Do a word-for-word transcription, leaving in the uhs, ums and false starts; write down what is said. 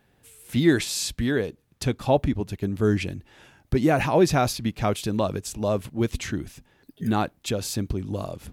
fierce spirit to call people to conversion. But yeah, it always has to be couched in love. It's love with truth, yeah. not just simply love.